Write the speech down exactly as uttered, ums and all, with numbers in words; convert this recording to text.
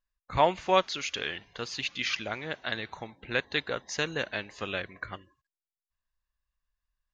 Kaum vorzustellen, dass sich die Schlange eine komplette Gazelle einverleiben kann.